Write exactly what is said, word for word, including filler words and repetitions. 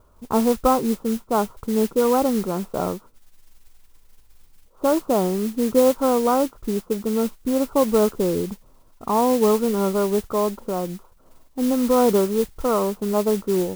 I have brought you some stuff to make your wedding dress of." So saying, he gave her a large piece of the most beautiful brocade, all woven over with gold threads, and embroidered with pearls and other jewels.